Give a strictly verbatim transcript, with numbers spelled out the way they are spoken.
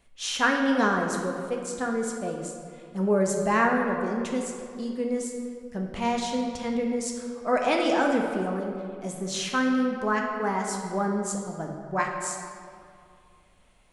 Shining eyes were fixed on his face, and were as barren of interest, eagerness, compassion, tenderness, or any other feeling as the shining black glass ones of a wax